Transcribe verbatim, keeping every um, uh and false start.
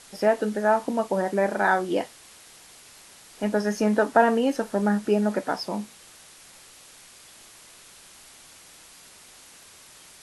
O sea, tú empezabas como a cogerle rabia. Entonces siento, para mí eso fue más bien lo que pasó.